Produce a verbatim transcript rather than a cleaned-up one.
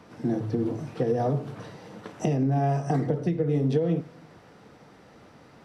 you know, to play out. And uh, I'm particularly enjoying